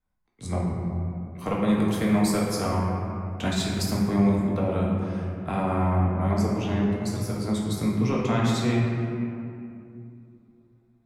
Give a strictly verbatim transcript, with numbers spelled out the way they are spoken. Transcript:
Znowu, choroby niedokrwienną serca częściej występują u nich udary, a mają zaburzenia rytmu serca, w związku z tym dużo częściej